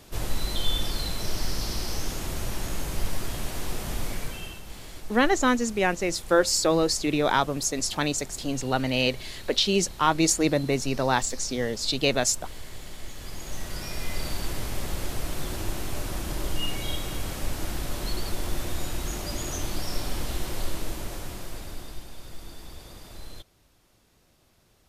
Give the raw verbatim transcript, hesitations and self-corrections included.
Renaissance is Beyoncé's first solo studio album since twenty sixteen's Lemonade, but she's obviously been busy the last six years. She gave us the